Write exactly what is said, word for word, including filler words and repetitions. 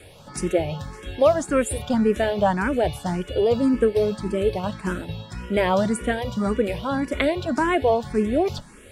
today. More resources can be found on our website, living the word today dot com. Now it is time to open your heart and your Bible for your